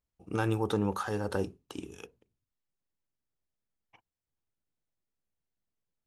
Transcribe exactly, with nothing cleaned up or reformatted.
何事にも代え難いっていう。